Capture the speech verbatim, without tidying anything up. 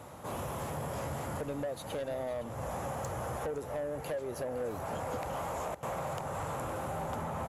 pretty much can um, hold his own, carry his own weight.